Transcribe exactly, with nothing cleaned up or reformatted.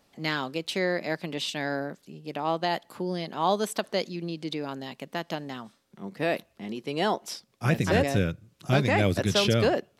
Now get your air conditioner, you get all that coolant, all the stuff that you need to do on that. Get that done now. Okay. Anything else? I that's think that's it. it. I okay. think that was a good show. That sounds good.